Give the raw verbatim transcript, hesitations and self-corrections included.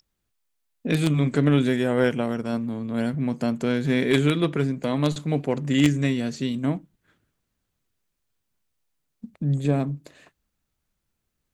Esos nunca me los llegué a ver, la verdad, no, no era como tanto de ese. Eso lo presentaba más como por Disney y así, ¿no? Ya.